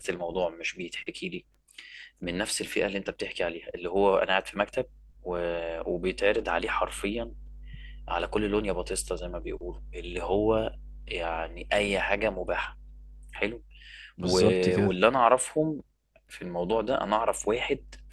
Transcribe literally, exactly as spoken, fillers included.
الموضوع مش بيتحكي لي من نفس الفئة اللي انت بتحكي عليها، اللي هو انا قاعد في مكتب و... وبيتعرض عليه حرفيا على كل لون يا باتيستا زي ما بيقولوا، اللي هو يعني اي حاجة مباحة. حلو. و... بالظبط كده. واللي انا اعرفهم في الموضوع ده، انا اعرف واحد